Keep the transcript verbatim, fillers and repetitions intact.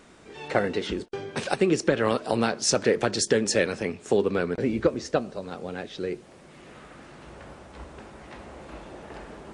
current issues. I, th I think it's better on, on that subject if I just don't say anything for the moment. I think you've got me stumped on that one, actually.